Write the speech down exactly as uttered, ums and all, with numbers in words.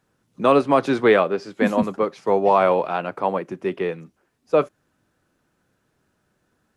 Not as much as we are. This has been on the books for a while, and I can't wait to dig in. So